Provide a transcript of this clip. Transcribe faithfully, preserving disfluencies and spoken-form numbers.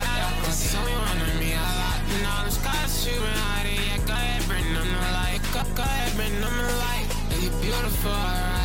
So you wanted me a lot, and all the scars you been hiding. Yeah, go ahead, bring them to light. Go, go ahead, bring them to light. You're beautiful, alright.